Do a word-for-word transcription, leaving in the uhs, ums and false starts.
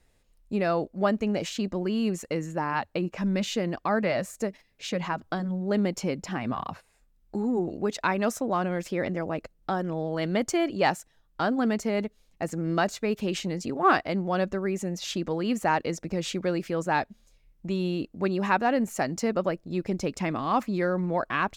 You know, one thing that she believes is that a commission artist should have unlimited time off. Ooh, which I know salon owners here and they're like, unlimited? Yes, unlimited, as much vacation as you want. And one of the reasons she believes that is because she really feels that the when you have that incentive of like you can take time off, you're more apt